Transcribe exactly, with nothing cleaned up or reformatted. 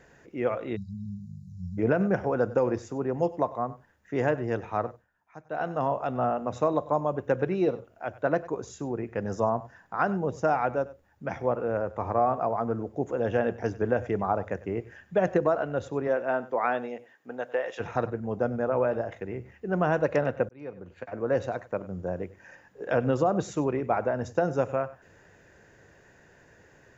يلمح إلى الدور السوري مطلقا في هذه الحرب، حتى أنه أن نصر الله قام بتبرير التلكؤ السوري كنظام عن مساعدة محور طهران أو عن الوقوف إلى جانب حزب الله في معركته، باعتبار أن سوريا الآن تعاني من نتائج الحرب المدمرة وإلى آخره. إنما هذا كان تبرير بالفعل وليس أكثر من ذلك. النظام السوري بعد أن استنزف